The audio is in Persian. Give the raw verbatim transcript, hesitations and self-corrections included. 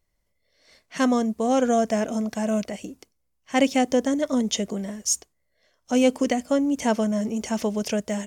همان بار را در آن قرار دهید. حرکت دادن آن چگونه است؟ آیا کودکان می توانند این تفاوت را درک